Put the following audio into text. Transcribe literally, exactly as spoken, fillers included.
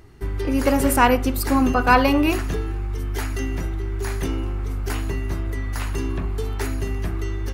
इसी तरह से सारे चिप्स को हम पका लेंगे।